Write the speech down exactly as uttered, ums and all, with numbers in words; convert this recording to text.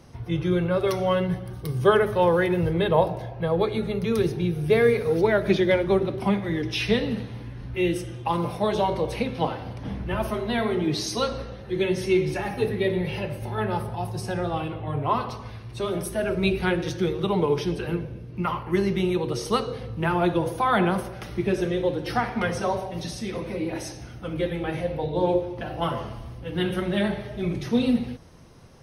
You do another one vertical right in the middle. Now what you can do is be very aware, because you're gonna go to the point where your chin is on the horizontal tape line. Now from there, when you slip, you're gonna see exactly if you're getting your head far enough off the center line or not. So instead of me kind of just doing little motions and not really being able to slip, now I go far enough because I'm able to track myself and just see, okay, yes, I'm getting my head below that line. And then from there, in between,